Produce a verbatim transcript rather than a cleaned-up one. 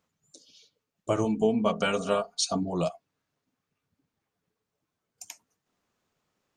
Per un punt va perdre sa mula.